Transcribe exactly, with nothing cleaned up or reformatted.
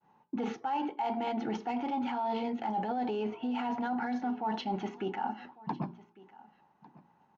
Despite Edmund's respected intelligence and abilities, he has no personal fortune to speak of.